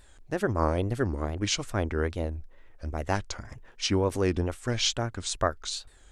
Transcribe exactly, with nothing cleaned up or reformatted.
Never mind, never mind, we shall find her again, and by that time she will have laid in a fresh stock of sparks.